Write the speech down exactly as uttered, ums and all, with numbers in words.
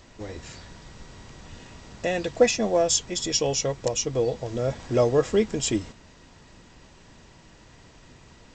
wave. And the question was, is this also possible on a lower frequency?